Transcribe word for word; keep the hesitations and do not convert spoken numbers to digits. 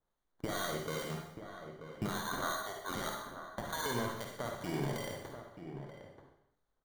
Sono stato